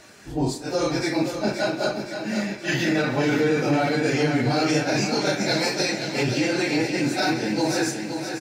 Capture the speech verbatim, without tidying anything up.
Todo que te y quien el pollo que te toma que te lleva mi madre, ya te digo prácticamente el cierre en este instante. Entonces,